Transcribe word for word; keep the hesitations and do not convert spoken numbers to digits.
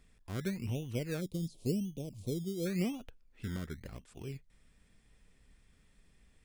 "I don't know whether I can swim that further or not," he muttered doubtfully.